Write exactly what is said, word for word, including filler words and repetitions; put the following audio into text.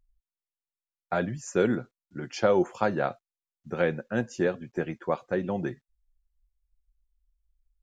À lui seul, le Chao Phraya draine un tiers du territoire thaïlandais.